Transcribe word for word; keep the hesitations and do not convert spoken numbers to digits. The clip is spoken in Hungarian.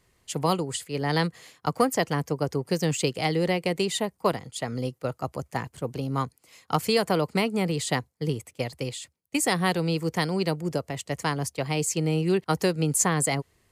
S valós félelem, a koncertlátogató közönség előregedése korán sem légből kapott át probléma. A fiatalok megnyerése létkérdés. tizenhárom év után újra Budapestet választja helyszínéül a több mint száz